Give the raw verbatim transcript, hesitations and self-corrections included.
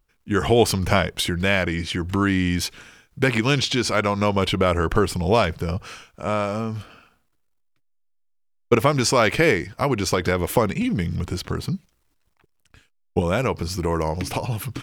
your wholesome types, your Natties, your Brees. Becky Lynch, just, I don't know much about her personal life, though. Uh, but if I'm just like, hey, I would just like to have a fun evening with this person, well, that opens the door to almost all of them.